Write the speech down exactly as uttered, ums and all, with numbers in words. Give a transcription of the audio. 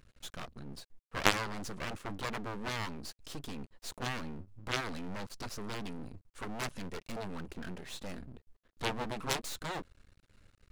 Scotland's, for Ireland's of unforgettable wrongs, kicking, squalling, bawling most desolatingly, for nothing that anyone can understand. There will be great scope